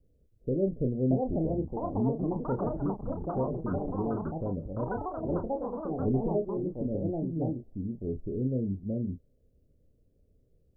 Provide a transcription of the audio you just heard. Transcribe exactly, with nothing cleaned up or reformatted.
שלום חברון אני שאין להם זמן